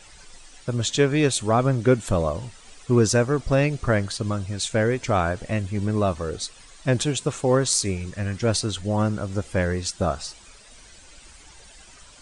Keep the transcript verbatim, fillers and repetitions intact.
The mischievous Robin Goodfellow, who is ever playing pranks among his fairy tribe and human lovers, enters the forest scene and addresses one of the fairies thus.